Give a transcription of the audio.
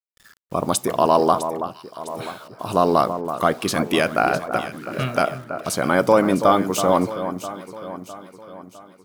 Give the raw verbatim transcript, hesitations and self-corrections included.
varmasti alalla, alalla kaikki sen tietää, että, että asianajatoimintaan, kun se on